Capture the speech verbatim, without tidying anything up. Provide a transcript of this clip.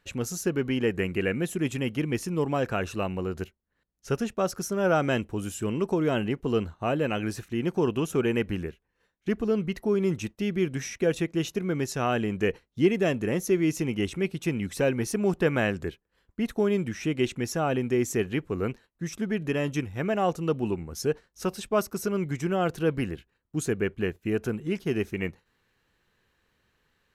çalışması sebebiyle dengelenme sürecine girmesi normal karşılanmalıdır. Satış baskısına rağmen pozisyonunu koruyan Ripple'ın halen agresifliğini koruduğu söylenebilir. Ripple'ın Bitcoin'in ciddi bir düşüş gerçekleştirmemesi halinde yeniden direnç seviyesini geçmek için yükselmesi muhtemeldir. Bitcoin'in düşüşe geçmesi halinde ise Ripple'ın güçlü bir direncin hemen altında bulunması satış baskısının gücünü artırabilir. Bu sebeple fiyatın ilk hedefinin